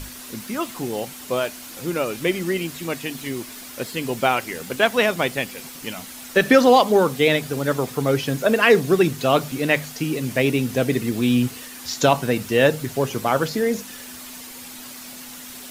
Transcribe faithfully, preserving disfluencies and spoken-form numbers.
It feels cool, but who knows? Maybe reading too much into a single bout here, but definitely has my attention, you know. It feels a lot more organic than whenever promotions. I mean, I really dug the N X T invading W W E stuff that they did before Survivor Series.